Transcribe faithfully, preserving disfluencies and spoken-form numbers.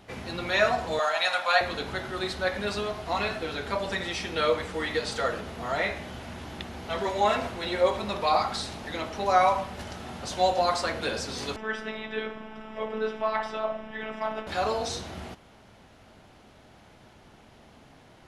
In the Mail or any other bike with a quick release mechanism on it, there's a couple things you should know before you get started. Alright? Number one, when you open the box, you're going to pull out a small box like this. This is the first thing you do. Open this box up, you're going to find the pedals.